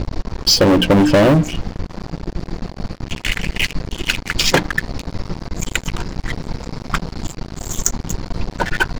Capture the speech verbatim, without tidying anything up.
seven twenty-five.